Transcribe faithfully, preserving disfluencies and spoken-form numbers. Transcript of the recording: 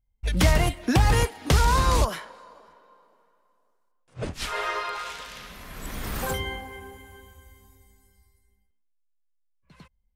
Get it, let it roll.